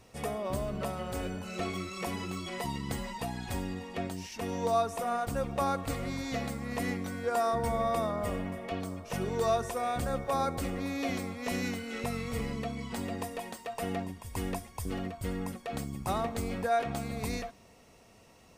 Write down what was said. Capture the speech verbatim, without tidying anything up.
Suasan pagi awan, suasan pagi Ami dadi